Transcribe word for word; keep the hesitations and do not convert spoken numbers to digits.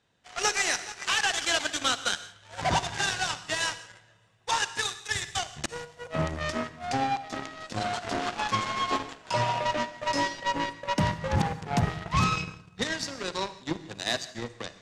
Look at you. I got to get up and do my thing. Cut it off, yeah. One, two, three, four. Here's a riddle you can ask your friend.